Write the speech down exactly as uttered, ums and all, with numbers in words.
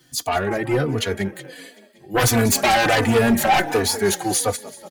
inspired idea, which I think was an inspired idea. In fact, there's there's cool stuff